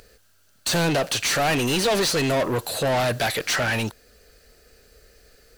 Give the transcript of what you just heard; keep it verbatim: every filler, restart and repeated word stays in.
turned up to training. He's obviously not required back at training.